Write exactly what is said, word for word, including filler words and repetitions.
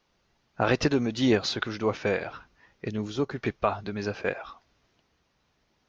Arrêtez de me dire ce que je dois faire, et ne vous occupez pas de mes affaires.